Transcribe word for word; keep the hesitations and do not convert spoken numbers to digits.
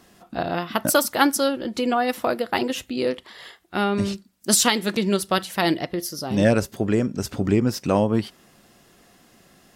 äh, hat's ja. das Ganze, die neue Folge reingespielt. Ähm, das scheint wirklich nur Spotify und Apple zu sein. Naja, das Problem, das Problem ist, glaube ich,